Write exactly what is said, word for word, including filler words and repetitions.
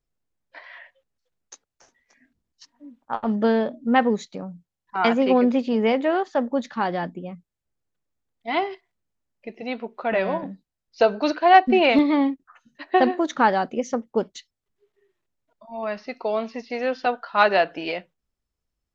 अब मैं पूछती हूँ। हाँ ऐसी ठीक है। कौन सी चीज है जो सब कुछ खा जाती है? हैं? कितनी भुक्खड़ है वो, हम्म। सब कुछ खा जाती है। सब कुछ खा जाती है, सब कुछ। ओ, ऐसी कौन सी चीज है जो सब खा जाती है।